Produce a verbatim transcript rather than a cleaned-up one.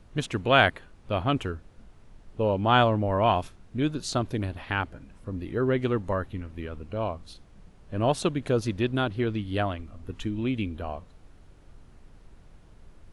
Mister Black, the hunter, though a mile or more off, knew that something had happened from the irregular barking of the other dogs, and also because he did not hear the yelling of the two leading dogs.